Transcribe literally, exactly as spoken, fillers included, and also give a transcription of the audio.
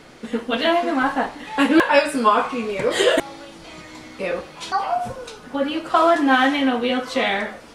What did I even laugh at? I was mocking you. Ew. What do you call a nun in a wheelchair?